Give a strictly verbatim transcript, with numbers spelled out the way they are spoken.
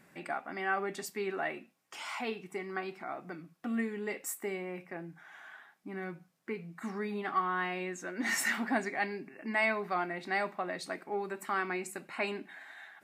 makeup. I mean, I would just be like caked in makeup and blue lipstick and, you know, big green eyes and all kinds of, and nail varnish, nail polish, like all the time. I used to paint